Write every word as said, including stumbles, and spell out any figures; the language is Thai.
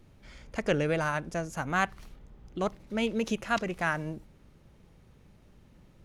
ถ้าเกิดเลยเวลาจะสามารถลดไม่ไม่คิดค่าบริการ